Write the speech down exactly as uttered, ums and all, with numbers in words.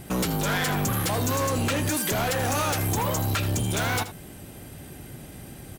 Damn, my little niggas got it hot. Damn.